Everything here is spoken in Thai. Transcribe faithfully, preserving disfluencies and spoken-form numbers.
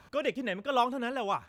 ก็เด็กที่ไหนมันก็ร้องเท่านั้นแหละว่ะ